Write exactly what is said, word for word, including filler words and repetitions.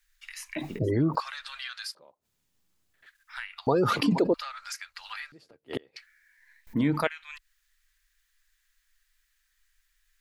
いいですね。カレドニアですか。はい。前は聞いたことあるんですけど、どの辺でしたっけ？ニューカレドニア